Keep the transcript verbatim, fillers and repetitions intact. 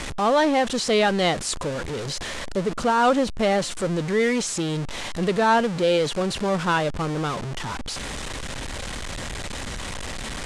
All I have to say on that score is that the cloud has passed from the dreary scene, and the god of day is once more high upon the mountain tops.